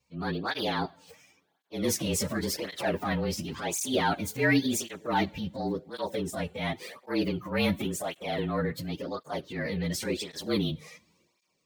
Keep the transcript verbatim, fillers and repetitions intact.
money, money out. In this case, if we're just going to try to find ways to give high C out, it's very easy to bribe people with little things like that, or even grant things like that in order to make it look like your administration is winning.